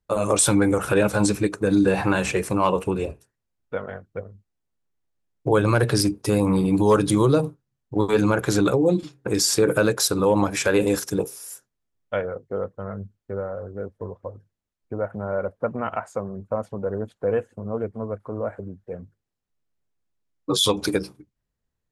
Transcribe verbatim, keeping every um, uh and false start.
آه، ارسن فينجر، خلينا في هانز فليك، ده اللي احنا شايفينه على طول يعني. تمام تمام. والمركز التاني جوارديولا. والمركز الاول السير اليكس، اللي هو ما فيش عليه اي اختلاف. ايوه كده تمام، كده زي الفل خالص. كده احنا رتبنا احسن خمس مدربين في التاريخ من وجهة نظر كل واحد للتاني. بالظبط كده.